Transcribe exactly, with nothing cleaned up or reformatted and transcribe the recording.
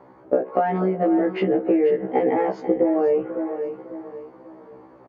But finally the merchant appeared and asked the boy,